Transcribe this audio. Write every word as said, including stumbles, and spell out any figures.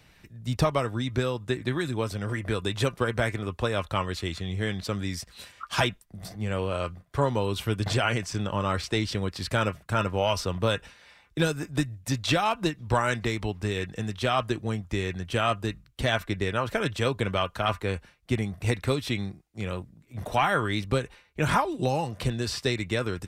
you talk about a rebuild. There really wasn't a rebuild. They jumped right back into the playoff conversation. You're hearing some of these hype, you know, uh, promos for the Giants in, on our station, which is kind of kind of awesome. But you know, the, the the job that Brian Daboll did, and the job that Wink did, and the job that Kafka did. And I was kind of joking about Kafka getting head coaching, you know, inquiries. But you know, how long can this stay together at the